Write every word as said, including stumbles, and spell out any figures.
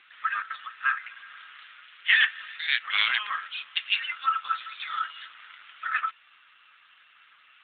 We're not coming back. Yes. Good, If any one of us returns,